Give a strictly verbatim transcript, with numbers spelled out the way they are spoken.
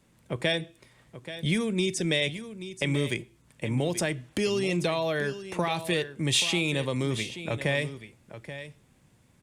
Okay? Okay. You need to make you need to a movie. Make a multi-billion dollar profit machine of a movie, okay? Okay?